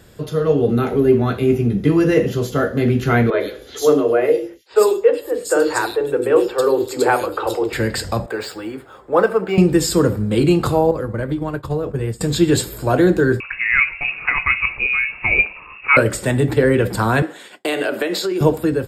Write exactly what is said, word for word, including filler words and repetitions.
Turtle will not really want anything to do with it, and she'll start maybe trying to like swim away. So if this does happen, the male turtles do have a couple tricks up their sleeve. One of them being this sort of mating call, or whatever you want to call it, where they essentially just flutter their extended period of time, and eventually hopefully the